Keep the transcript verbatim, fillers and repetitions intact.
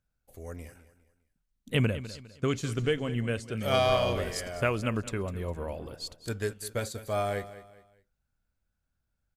California. M and M's, which is the big one you missed in the overall oh, list. Yeah. That was number two on the overall list. Did it specify